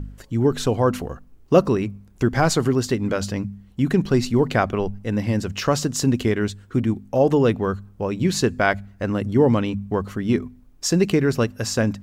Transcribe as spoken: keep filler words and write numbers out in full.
you work so hard for. Luckily, through passive real estate investing, you can place your capital in the hands of trusted syndicators who do all the legwork while you sit back and let your money work for you. Syndicators like Ascent